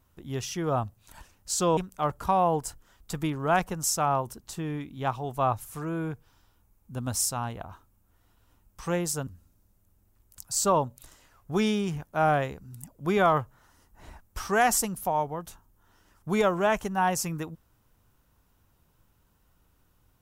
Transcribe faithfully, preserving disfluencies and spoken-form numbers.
Yeshua. So we are called to be reconciled to Yahovah through the Messiah. Praise Him. So we uh, we are pressing forward. We are recognizing that